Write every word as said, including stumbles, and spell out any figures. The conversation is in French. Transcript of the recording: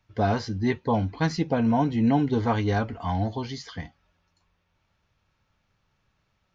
passe dépend principalement du nombre de variables à enregistrer.